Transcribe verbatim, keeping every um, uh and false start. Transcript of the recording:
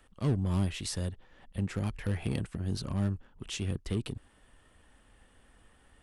"Oh my," she said, and dropped her hand from his arm which she had taken.